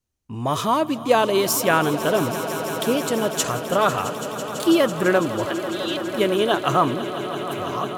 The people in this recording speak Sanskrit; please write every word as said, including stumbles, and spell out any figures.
महाविद्यालयस्यानन्तरं केचन छात्राः कियत् ऋणं वहन्ति इत्यनेन अहं व्याकुलः।